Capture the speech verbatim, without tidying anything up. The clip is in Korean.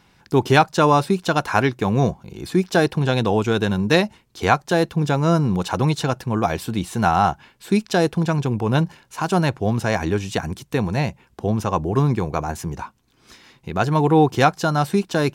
또 계약자와 수익자가 다를 경우 수익자의 통장에 넣어줘야 되는데 계약자의 통장은 뭐 자동이체 같은 걸로 알 수도 있으나 수익자의 통장 정보는 사전에 보험사에 알려주지 않기 때문에 보험사가 모르는 경우가 많습니다. 마지막으로 계약자나 수익자의